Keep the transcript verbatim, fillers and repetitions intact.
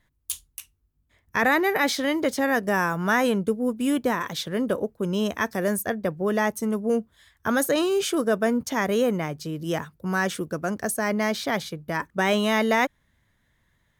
A ranar ashirin da tara ga Mayun dubu biyu da ashirin da uku ne aka rantsar da Bola Tinubu a matsayin shugaban tarayyar Najeriya kuma shugaban ƙasa na sha shida bayan ya lashe